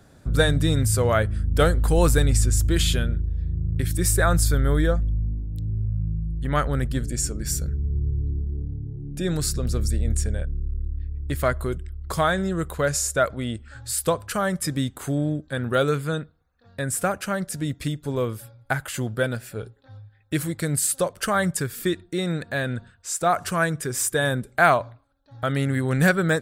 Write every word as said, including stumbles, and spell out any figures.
blend in so I don't cause any suspicion. If this sounds familiar, you might want to give this a listen. Dear Muslims of the internet, if I could kindly request that we stop trying to be cool and relevant and start trying to be people of actual benefit. If we can stop trying to fit in and start trying to stand out, I mean, we were never meant